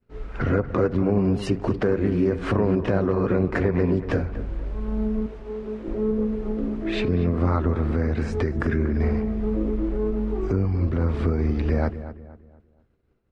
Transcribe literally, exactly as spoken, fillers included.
Răpăd munții cu tărie fruntea lor încremenită și în valuri verzi de grâne îmblă văile